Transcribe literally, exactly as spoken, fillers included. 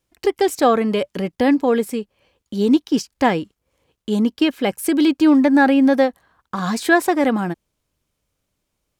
Electrical സ്റ്റോറിൻറെ return policy എനിക്ക് ഇഷ്ടായി. എനിക്ക് ഫ്ലെക്സിബിലിറ്റി ഉണ്ടെന്നറിയുന്നത് ആശ്വാസകരമാണ്.